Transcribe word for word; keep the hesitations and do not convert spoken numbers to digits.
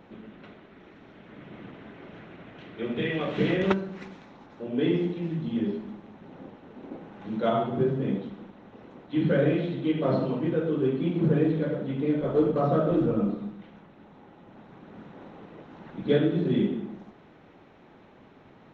Eu tenho apenas um mês e quinze dias de cargo de presidente. Diferente de quem passou uma vida toda aqui, diferente de quem acabou de passar dois anos. E quero dizer,